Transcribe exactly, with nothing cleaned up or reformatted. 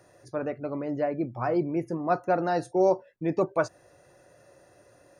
इस पर देखने को मिल जाएगी। भाई मिस मत करना इसको, नहीं तो